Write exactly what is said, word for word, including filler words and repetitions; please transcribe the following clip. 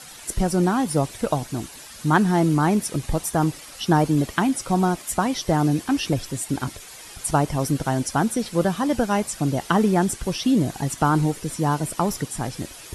Das Personal sorgt für Ordnung. Mannheim, Mainz und Potsdam schneiden mit eins Komma zwei Sternen am schlechtesten ab. zweitausenddreiundzwanzig wurde Halle bereits von der Allianz pro Schiene als Bahnhof des Jahres ausgezeichnet.